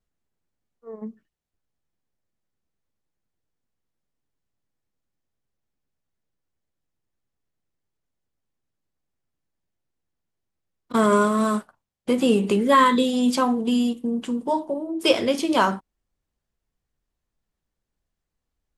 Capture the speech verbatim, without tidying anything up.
Ừ. À, thế thì tính ra đi trong đi Trung Quốc cũng tiện đấy chứ nhở?